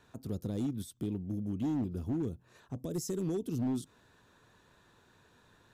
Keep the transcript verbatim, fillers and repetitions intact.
Atraídos pelo burburinho da rua, apareceram outros músicos.